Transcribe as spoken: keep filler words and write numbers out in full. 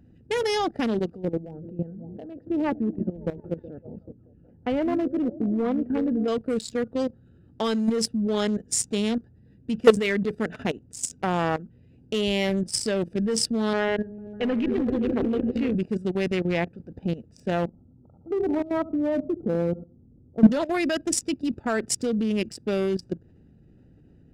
Yeah, they all kind of look a little wonky, and that makes me happy with these little Velcro circles. I am only putting one kind of Velcro circle on this one stamp because they are different heights. Um, and so for this one, and they'll give you a little different look too because of the way they react with the paint. So leave it hang off the edge because. And don't worry about the sticky part still being exposed. The